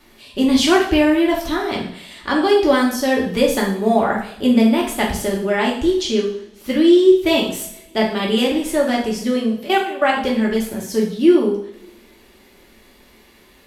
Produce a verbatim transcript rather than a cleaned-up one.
in a short period of time? I'm going to answer this and more in the next episode, where I teach you three things that Marieli Silvetti is doing very right in her business, so you